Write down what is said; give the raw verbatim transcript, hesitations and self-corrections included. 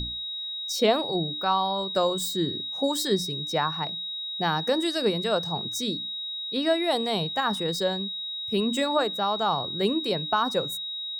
前五高都是忽视型加害。那根据这个研究的统计，一个月内大学生平均会遭到 零点八九次，